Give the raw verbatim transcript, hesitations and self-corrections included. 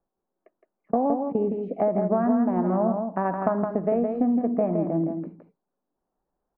Four fish and one mammal are conservation dependent.